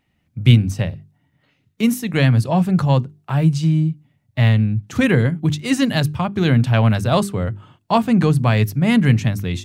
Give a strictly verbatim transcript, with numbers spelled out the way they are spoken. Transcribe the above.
Bin se. Instagram is often called I G, and Twitter, which isn't as popular in Taiwan as elsewhere, often goes by its Mandarin translation,